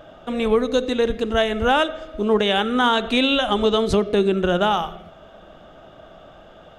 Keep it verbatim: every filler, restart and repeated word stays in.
நீ ஒழுக்கத்தில் இருக்கின்றாய் என்றால் உன்னுடைய அன்னாக்கில் அமுதம் சொட்டுகின்றதா?